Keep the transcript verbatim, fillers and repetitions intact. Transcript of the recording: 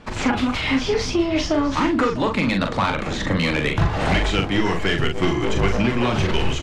Have you seen yourself? I'm good looking in the platypus community. Mix up your favorite foods with new Lunchables.